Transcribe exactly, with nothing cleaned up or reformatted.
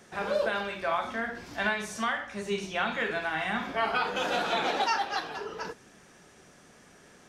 I have a family doctor, and I'm smart because he's younger than I am.